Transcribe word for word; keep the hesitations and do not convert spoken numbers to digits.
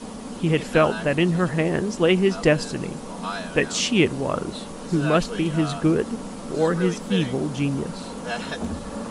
He had felt that in her hands lay his destiny, that she it was who must be his good or his evil genius.